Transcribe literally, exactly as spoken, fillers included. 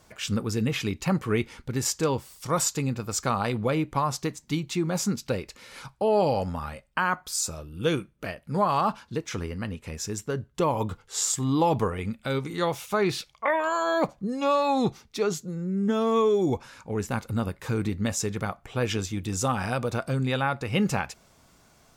action that was initially temporary but is still thrusting into the sky way past its detumescence date. Or my absolute bête noire, literally in many cases, the dog slobbering over your face. Oh, no, just no. Or is that another coded message about pleasures you desire but are only allowed to hint at?